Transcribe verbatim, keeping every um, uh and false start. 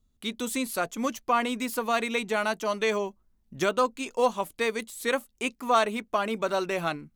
ਕੀ ਤੁਸੀਂ ਸੱਚਮੁੱਚ ਪਾਣੀ ਦੀ ਸਵਾਰੀ ਲਈ ਜਾਣਾ ਚਾਹੁੰਦੇ ਹੋ ਜਦੋਂ ਕਿ ਉਹ ਹਫ਼ਤੇ ਵਿੱਚ ਸਿਰਫ਼ ਇੱਕ ਵਾਰ ਹੀ ਪਾਣੀ ਬਦਲਦੇ ਹਨ?